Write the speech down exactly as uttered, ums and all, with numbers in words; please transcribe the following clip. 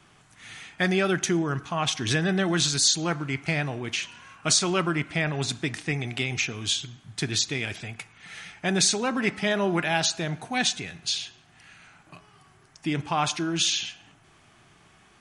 And the other two were imposters. And then there was a celebrity panel, which a celebrity panel is a big thing in game shows to this day, I think. And the celebrity panel would ask them questions. The imposters